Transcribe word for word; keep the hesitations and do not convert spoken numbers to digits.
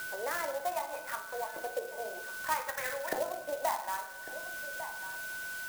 หน้านี้ก็ยังเห็นทำตัวปกติดีใครจะไปรู้ว่ามันคิดแบบนั้น